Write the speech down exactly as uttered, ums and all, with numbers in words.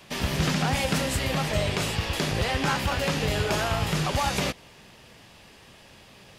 I hate to see my face in my fucking mirror. I want to